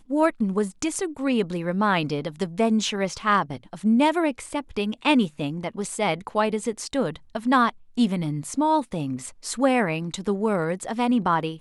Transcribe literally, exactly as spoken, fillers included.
Wharton was disagreeably reminded of the Venturist habit of never accepting anything that was said quite as it stood, of not, even in small things, swearing to the words of anybody.